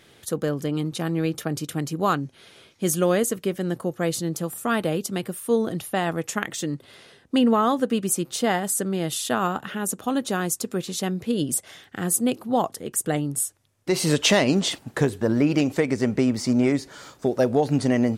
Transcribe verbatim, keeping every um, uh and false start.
building in January twenty twenty-one. His lawyers have given the corporation until Friday to make a full and fair retraction. Meanwhile, the B B C chair, Samir Shah, has apologised to British M Ps, as Nick Watt explains. This is a change because the leading figures in B B C News thought there wasn't an